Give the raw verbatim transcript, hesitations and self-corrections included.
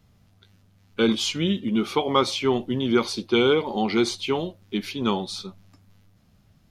Elle suit une formation universitaire en gestion et finance.